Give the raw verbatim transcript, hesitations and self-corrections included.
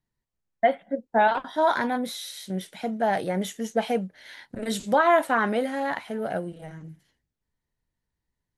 بس بصراحة أنا مش مش بحب، يعني مش مش بحب، مش بعرف أعملها حلوة قوي يعني.